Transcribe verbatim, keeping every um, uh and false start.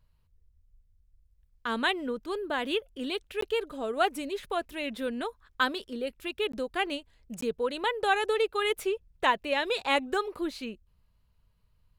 আমার নতুন বাড়ির ইলেকট্রিকের ঘরোয়া জিনিসপত্রের জন্য আমি ইলেকট্রিকের দোকানে যে পরিমাণ দরাদরি করেছি তাতে আমি একদম খুশি।